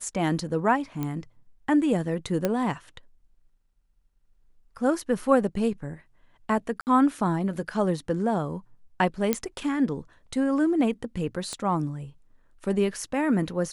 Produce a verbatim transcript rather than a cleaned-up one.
stand to the right hand and the other to the left. Close before the paper, at the confine of the colors below, I placed a candle to illuminate the paper strongly, for the experiment was